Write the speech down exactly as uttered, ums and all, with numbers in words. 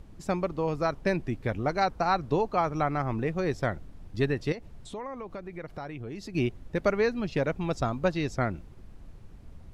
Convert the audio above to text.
दिसंबर दो हज़ार तीन तक लगातार दो कातलाना हमले होए सन, जिहदे च सोलह लोगों की गिरफ्तारी हुई सी ते परवेज मुशर्रफ मसां बचे सन।